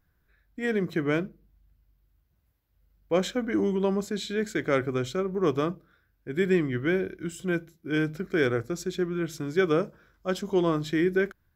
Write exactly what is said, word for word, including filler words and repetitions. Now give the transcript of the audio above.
Diyelim ki ben başka bir uygulama seçeceksek arkadaşlar buradan dediğim gibi üstüne tıklayarak da seçebilirsiniz ya da açık olan şeyi de